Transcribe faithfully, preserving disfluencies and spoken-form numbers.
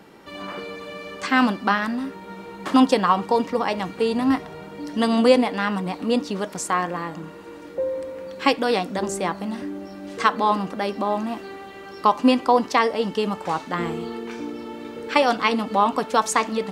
tha mình bán nông chè nóng côn flu anh nòng pi nữa ạ nâng miên nè nam mà nè miên chỉ vật và xa là hay đôi ảnh đăng xẹp ấy nè thả bong nòng đây bong nè cọc miên côn chơi anh kia mà quạt đài hay on anh nòng bóng có chọp sạch như